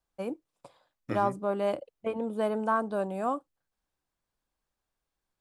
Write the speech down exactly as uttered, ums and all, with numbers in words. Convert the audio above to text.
Hı hı. Biraz böyle benim üzerimden dönüyor.